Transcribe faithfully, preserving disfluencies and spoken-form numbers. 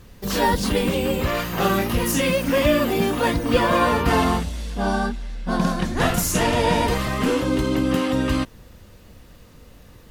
Judge me, I can see clearly when you're gone. Uh, uh, I said, ooh.